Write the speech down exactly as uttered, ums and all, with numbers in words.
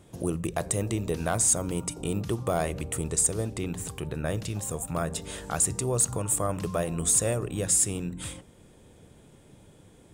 will be attending the N A S Summit in Dubai between the seventeenth to the nineteenth of March, as it was confirmed by Nusser Yassin,